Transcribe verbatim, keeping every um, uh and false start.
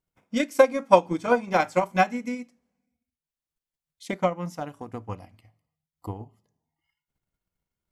یک سگ پاکوتا این اطراف ندیدید؟ شکاربان سر خود را بلند کرد. گفت